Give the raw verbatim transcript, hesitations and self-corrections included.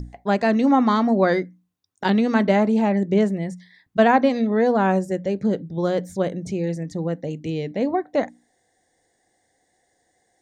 Like, I knew my mama worked. I knew my daddy had a business, but I didn't realize that they put blood, sweat, and tears into what they did. They worked their